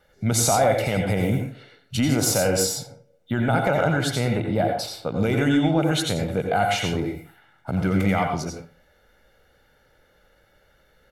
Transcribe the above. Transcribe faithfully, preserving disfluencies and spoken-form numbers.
Messiah campaign, Jesus says, you're not going to understand it yet, but later you will understand that actually I'm doing the opposite.